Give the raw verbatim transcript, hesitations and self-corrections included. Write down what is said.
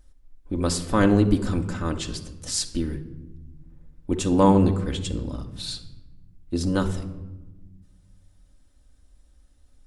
We must finally become conscious that the Spirit, which alone the Christian loves, is nothing